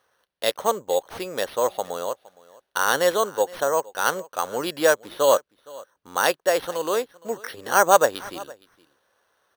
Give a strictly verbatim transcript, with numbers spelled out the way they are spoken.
এখন বক্সিং মেচৰ সময়ত আন এজন বক্সাৰৰ কাণ কামুৰি দিয়াৰ পিছত মাইক টাইছনলৈ মোৰ ঘৃণাৰ ভাৱ আহিছিল।